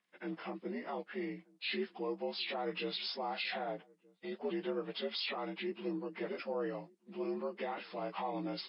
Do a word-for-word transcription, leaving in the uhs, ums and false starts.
and Company L P, Chief Global Strategist slash Head, Equity Derivative Strategy Bloomberg editorial, Bloomberg Gadfly columnist.